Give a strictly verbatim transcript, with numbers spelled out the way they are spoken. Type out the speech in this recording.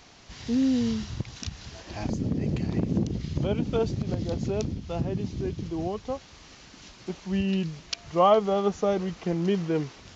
Mm. That's the big guy. Very thirsty, like I said. They're heading straight to the water. If we drive the other side, we can meet them.